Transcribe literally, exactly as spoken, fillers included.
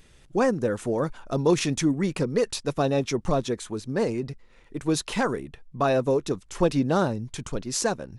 When, therefore, a motion to recommit the financial projects was made, it was carried by a vote of twenty-nine to twenty-seven.